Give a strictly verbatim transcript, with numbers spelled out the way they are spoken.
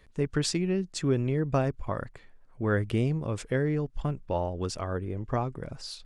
They proceeded to a nearby park, where a game of aerial punt ball was already in progress.